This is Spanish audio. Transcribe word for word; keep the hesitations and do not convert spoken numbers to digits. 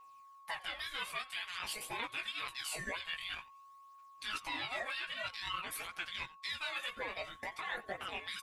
También ella tiene su ferretería y su guardería. Y está en la guardería y en la ferretería. Y debe de poder encontrar por lo mismo.